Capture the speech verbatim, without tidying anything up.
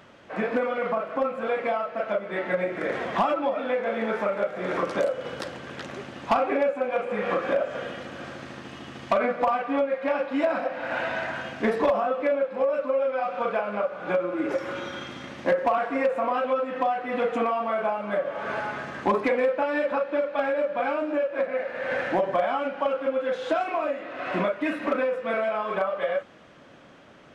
जितने मैंने बचपन से लेकर आज तक कभी देखे नहीं थे। हर मोहल्ले गली में संघर्षशील प्रत्याशी, हर जगह संघर्षशील प्रत्याशी। और इन पार्टियों ने क्या किया है इसको हल्के में थोड़े थोड़े में आपको जानना जरूरी है। एक पार्टी है समाजवादी पार्टी जो चुनाव मैदान में, उसके नेता एक हफ्ते पहले बयान देते हैं, वो बयान पढ़ के मुझे शर्म आई कि मैं किस प्रदेश में रह रहा हूं जहां पे